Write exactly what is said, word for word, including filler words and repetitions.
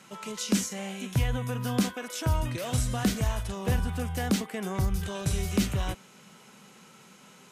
Lo che ci sei, ti chiedo perdono per ciò che ho sbagliato, per tutto il tempo che non t'ho dedicato.